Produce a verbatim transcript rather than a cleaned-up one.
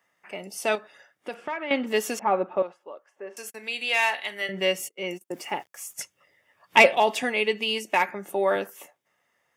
end. So the front end, this is how the post looks. This is the media, and then this is the text. I alternated these back and forth